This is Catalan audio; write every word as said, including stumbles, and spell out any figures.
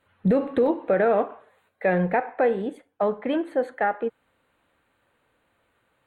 Dubto, però, que en cap país el crim s'escapi